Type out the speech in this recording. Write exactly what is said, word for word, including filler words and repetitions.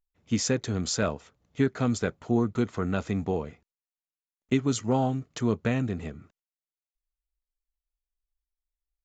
he said to himself, "Here comes that poor good-for-nothing boy. It was wrong to abandon him."